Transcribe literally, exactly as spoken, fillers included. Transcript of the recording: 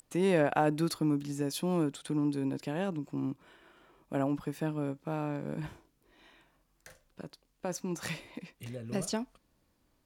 euh, à d'autres mobilisations euh, tout au long de notre carrière. Donc on, voilà, on préfère euh, pas, euh, pas, pas se montrer. Et la loi, Bastien ?